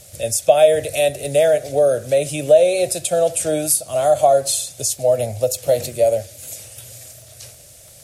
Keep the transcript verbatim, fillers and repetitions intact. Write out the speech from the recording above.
inspired and inerrant word. May he lay its eternal truths on our hearts this morning. Let's pray together.